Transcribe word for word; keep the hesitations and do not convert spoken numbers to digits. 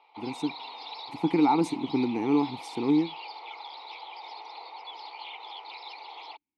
مدرسة أنت فاكر العبث اللي كنا بنعمله واحنا في الثانوية؟